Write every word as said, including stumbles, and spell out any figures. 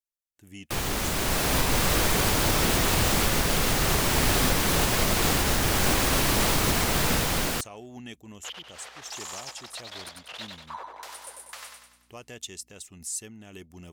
Tweet. Sau un necunoscut a spus ceva ce ți-a vorbit cu nimic. Toate acestea sunt semne ale bunăvoinței.